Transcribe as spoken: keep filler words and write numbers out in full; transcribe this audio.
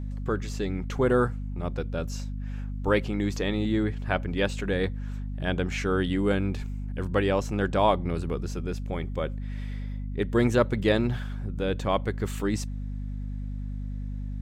purchasing Twitter. Not that that's breaking news to any of you. It happened yesterday, and I'm sure you and everybody else and their dog knows about this at this point, but it brings up again the topic of free speech.